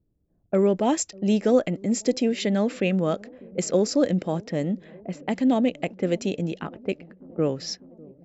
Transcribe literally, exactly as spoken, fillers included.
A robust legal and institutional framework is also important as economic activity in the Arctic grows.